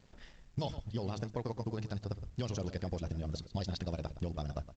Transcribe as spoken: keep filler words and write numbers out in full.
No, jouluhan sitten porukka kuitenkin tänne tuota Joensuun seudulle, ketkä on pois lähtenyt, niin on tässä maissa sitten kavereita joulupäivänä tai